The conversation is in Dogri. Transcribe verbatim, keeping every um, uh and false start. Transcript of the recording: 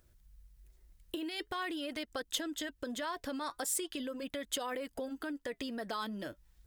इ'नें प्हाड़ियें दे पच्छम च पंजाह् थमां अस्सी किलोमीटर चौड़े कोंकण तटी मैदान न।